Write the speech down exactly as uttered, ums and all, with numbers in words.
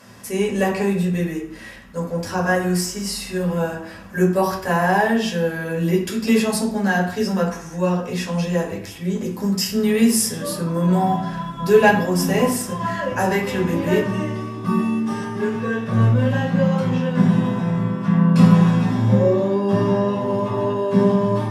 c'est l'accueil du bébé. Donc on travaille aussi sur euh, le portage, euh, les, toutes les chansons qu'on a apprises, on va pouvoir échanger avec lui et continuer ce, ce moment de la grossesse avec le bébé.